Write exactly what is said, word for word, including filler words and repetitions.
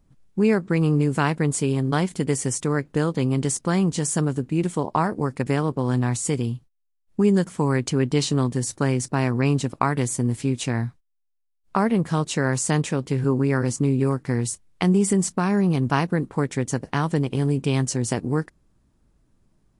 We are bringing new vibrancy and life to this historic building and displaying just some of the beautiful artwork available in our city. We look forward to additional displays by a range of artists in the future. Art and culture are central to who we are as New Yorkers, and these inspiring and vibrant portraits of Alvin Ailey dancers at work